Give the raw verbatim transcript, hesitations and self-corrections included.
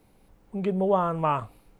มึงกินเมื่อวานมา